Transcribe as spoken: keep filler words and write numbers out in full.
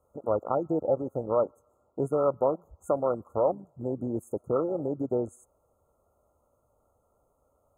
Like, I did everything right. Is there a bug somewhere in Chrome? Maybe it's the courier, maybe there's